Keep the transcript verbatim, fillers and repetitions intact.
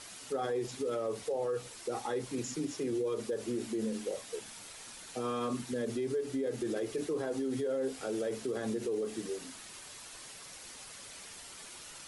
Prize uh, for the I P C C work that he's been involved in. Um, now, David, we are delighted to have you here. I'd like to hand it over to you.